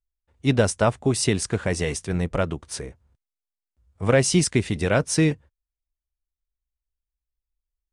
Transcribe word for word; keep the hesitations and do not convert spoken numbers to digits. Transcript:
и доставку сельскохозяйственной продукции. В Российской Федерации